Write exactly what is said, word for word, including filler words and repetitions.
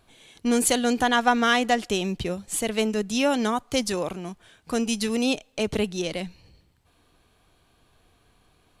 Non si allontanava mai dal tempio, servendo Dio notte e giorno, con digiuni e preghiere.